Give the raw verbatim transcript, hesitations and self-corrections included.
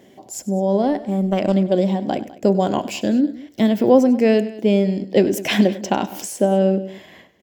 smaller and they only really had like the one option. And if it wasn't good, then it was kind of tough. So